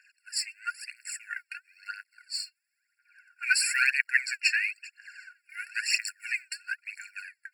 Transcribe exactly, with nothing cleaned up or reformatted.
I see nothing for it but madness. Unless Friday brings a change, or unless she's willing to let me go back.